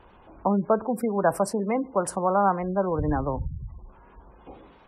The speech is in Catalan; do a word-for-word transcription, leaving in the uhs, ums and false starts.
on pot configurar fàcilment qualsevol element de l'ordinador.